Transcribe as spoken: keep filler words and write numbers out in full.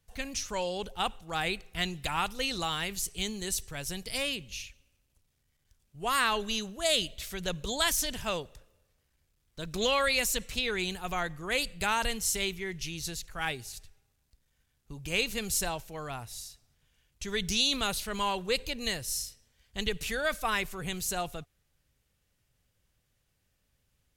controlled, upright, and godly lives in this present age, while we wait for the blessed hope, the glorious appearing of our great God and Savior, Jesus Christ, who gave himself for us to redeem us from all wickedness and to purify for himself a